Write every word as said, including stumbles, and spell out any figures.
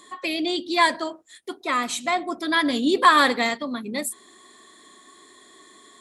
पे नहीं किया तो तो कैशबैक उतना नहीं बाहर गया तो माइनस